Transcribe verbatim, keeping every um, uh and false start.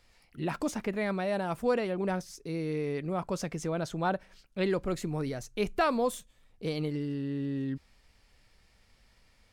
las cosas que traigan mañana de afuera y algunas eh, nuevas cosas que se van a sumar en los próximos días. Estamos en el